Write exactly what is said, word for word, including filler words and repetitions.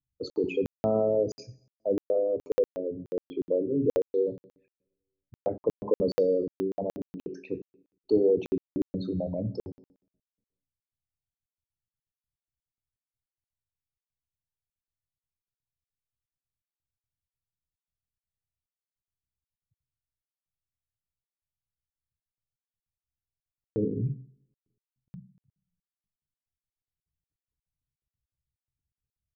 escucho más allá de su álbum, ya eso da como conocer la magnitud que tuvo J Balvin en su momento. Sí.